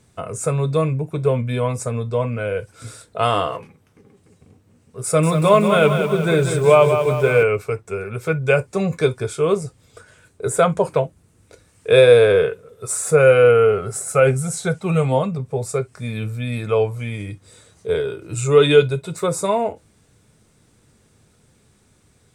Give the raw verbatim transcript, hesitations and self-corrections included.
ça nous donne beaucoup d'ambiance, ça nous donne, euh, euh, ça nous ça donne, nous donne euh, beaucoup de joie, beaucoup de, en fait, le fait d'attendre quelque chose, c'est important. Et ça, ça existe chez tout le monde, pour ceux qui vivent leur vie euh, joyeuse. De toute façon,